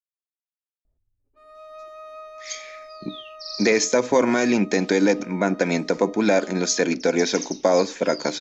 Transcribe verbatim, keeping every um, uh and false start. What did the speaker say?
De esta forma, el intento de levantamiento popular en los territorios ocupados fracasó.